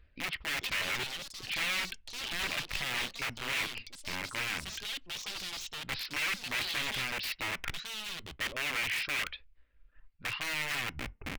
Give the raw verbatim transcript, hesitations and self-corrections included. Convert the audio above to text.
Each glacier shared small ponds of water in the ground. The slight messenger step, but always short. The high